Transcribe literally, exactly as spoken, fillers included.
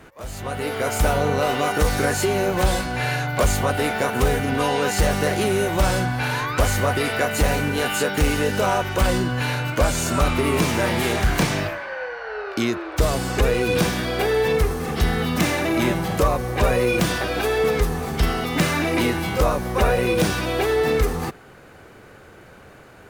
Посмотри, как стало вокруг красиво, посмотри, как выгнулась эта ива, посмотри, как тянется к иве тополь, посмотри на них. И топай, и топай, и топай.